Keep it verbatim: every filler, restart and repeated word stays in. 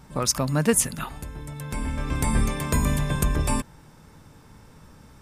polską medycyną.